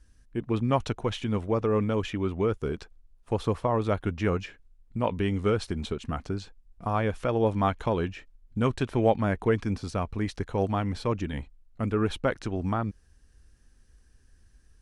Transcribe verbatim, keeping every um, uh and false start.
It was not a question of whether or no she was worth it, for so far as I could judge, not being versed in such matters, I, a fellow of my college, noted for what my acquaintances are pleased to call my misogyny, and a respectable man